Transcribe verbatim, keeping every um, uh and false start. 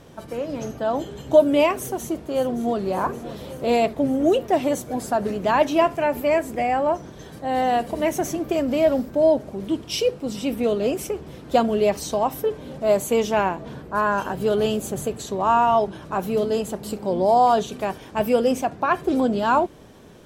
Penha, então, começa a se ter um olhar é, com muita responsabilidade e, através dela, é, começa a se entender um pouco do tipos de violência que a mulher sofre, é, seja a, a violência sexual, a violência psicológica, a violência patrimonial.